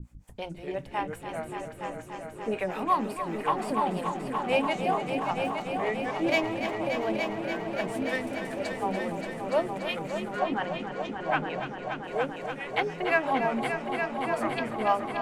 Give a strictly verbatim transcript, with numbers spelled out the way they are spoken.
into your taxes, make your homes optimally paying it will take money from you and your homes